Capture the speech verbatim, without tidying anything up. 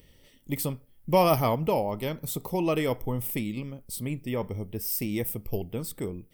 liksom, bara häromdagen så kollade jag på en film som inte jag behövde se för poddens skull.